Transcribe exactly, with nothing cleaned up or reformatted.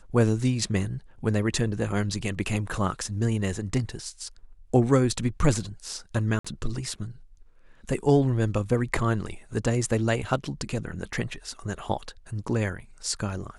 whether these men, when they returned to their homes again, became clerks and millionaires and dentists, or rose to be presidents and mounted policemen. They all remember very kindly the days they lay huddled together in the trenches on that hot and glaring skyline.